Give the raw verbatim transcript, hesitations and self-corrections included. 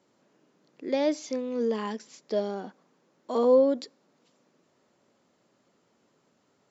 Lessons like the old